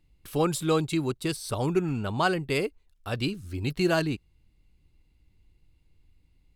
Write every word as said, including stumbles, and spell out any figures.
హెడ్ఫోన్స్లోంచి వచ్చే సౌండ్ను నమ్మాలంటే అది విని తీరాలి.